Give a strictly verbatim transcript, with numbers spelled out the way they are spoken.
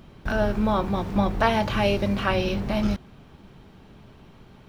เออหมอหมอหมอแปลไทยเป็นไทยได้ไหม